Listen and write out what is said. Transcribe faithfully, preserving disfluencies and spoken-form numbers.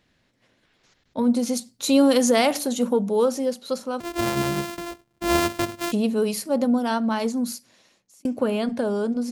onde existiam exércitos de robôs e as pessoas falavam possível, isso vai demorar mais uns cinquenta anos.